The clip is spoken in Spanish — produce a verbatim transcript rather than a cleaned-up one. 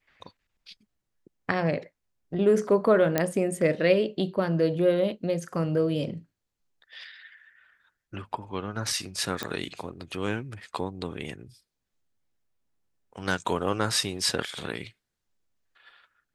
A ver, luzco corona sin ser rey y cuando llueve me escondo bien. Luzco corona sin ser rey. Cuando llueve me escondo bien. Una corona sin ser rey.